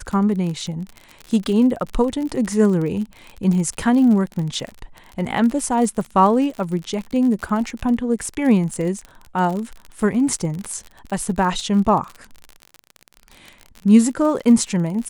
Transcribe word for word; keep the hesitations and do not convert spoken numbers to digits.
combination, he gained a potent auxiliary in his cunning workmanship, and emphasized the folly of rejecting the contrapuntal experiences of, for instance, a Sebastian Bach. Musical instruments